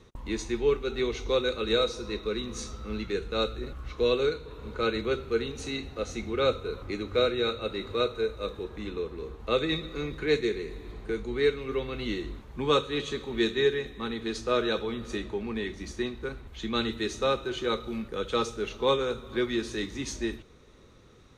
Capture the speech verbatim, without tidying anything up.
Este vorba de o școală aliasă de părinți în libertate, școală în care văd părinții asigurată educarea adecvată a copiilor lor. Avem încredere că Guvernul României nu va trece cu vedere manifestarea voinței comune existentă și manifestată și acum că această școală trebuie să existe